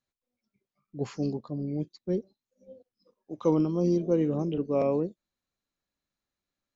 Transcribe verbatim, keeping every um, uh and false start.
gufunguka mu mutwe ukabona amahirwe ari iruhande rwawe